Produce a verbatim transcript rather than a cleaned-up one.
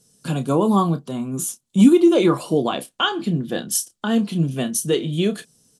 kind of go along with things. You could do that your whole life. I'm convinced. I'm convinced that you could